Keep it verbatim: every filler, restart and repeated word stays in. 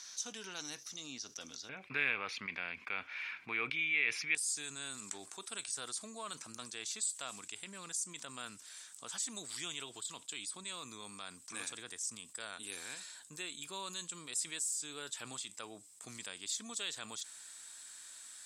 처리를 하는 해프닝이 있었다면서요? 네, 맞습니다. 그러니까 뭐 여기에 에스비에스는 뭐 포털의 기사를 송고하는 담당자의 실수다 뭐 이렇게 해명을 했습니다만 어, 사실 뭐 우연이라고 볼 수는 없죠. 이 손혜원 의원만 불러 네. 처리가 됐으니까. 예. 근데 이거는 좀 에스비에스가 잘못이 있다고 봅니다. 이게 실무자의 잘못이